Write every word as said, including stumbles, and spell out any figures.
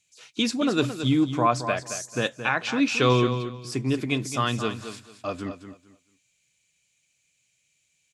He's one, He's of, the one of the few prospects, prospects that, that actually showed significant, significant signs of, of, of